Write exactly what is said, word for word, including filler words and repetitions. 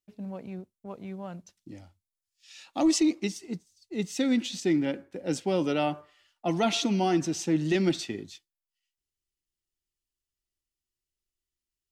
in what you what you want. Yeah, I was thinking it's it's it's so interesting that as well that our our rational minds are so limited.